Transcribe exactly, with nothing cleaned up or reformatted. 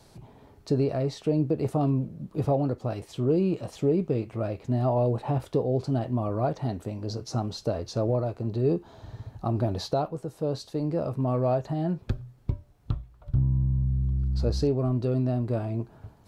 to the A string. But if I'm if I want to play three a three beat Drake now, I would have to alternate my right hand fingers at some stage. So what I can do, I'm going to start with the first finger of my right hand. So see what I'm doing there? I'm going